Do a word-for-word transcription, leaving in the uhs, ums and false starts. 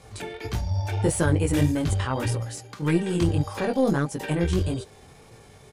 The sun is an immense power source, radiating incredible amounts of energy and heat.